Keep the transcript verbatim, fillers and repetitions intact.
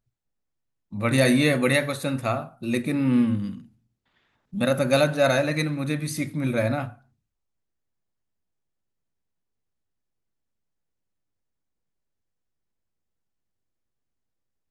बढ़िया, ये बढ़िया क्वेश्चन था। लेकिन मेरा तो गलत जा रहा है, लेकिन मुझे भी सीख मिल रहा है ना।